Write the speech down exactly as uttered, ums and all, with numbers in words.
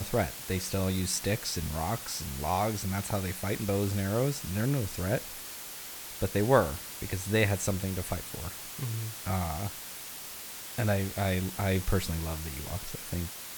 threat. They still use sticks and rocks and logs, and that's how they fight, in bows and arrows, and they're no threat. But they were, because they had something to fight for. Mm-hmm. Uh, and I, I, I personally love the Ewoks. I think